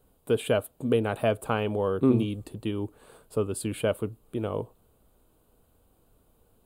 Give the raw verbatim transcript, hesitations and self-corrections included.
the chef may not have time or mm. need to do. So the sous chef would, you know,